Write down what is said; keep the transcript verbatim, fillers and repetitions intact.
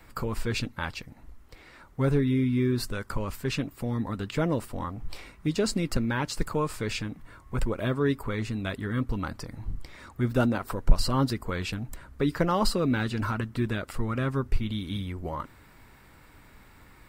coefficient matching. Whether you use the coefficient form or the general form, you just need to match the coefficient with whatever equation that you're implementing. We've done that for Poisson's equation, but you can also imagine how to do that for whatever P D E you want.